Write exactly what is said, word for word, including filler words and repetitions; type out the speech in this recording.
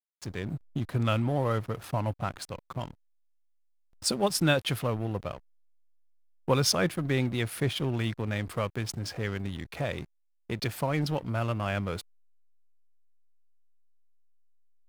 in. You can learn more over at funnel packs dot com. So what's Nurtureflow all about? Well, aside from being the official legal name for our business here in the U K, it defines what Mel and I are most